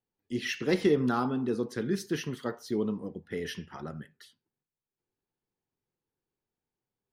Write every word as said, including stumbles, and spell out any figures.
Ich spreche im Namen der sozialistischen Fraktion im Europäischen Parlament.